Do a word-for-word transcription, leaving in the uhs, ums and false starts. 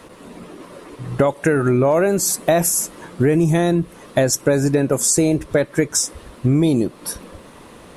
Doctor Lawrence F. Renihan as president of Saint Patrick's, Maynooth.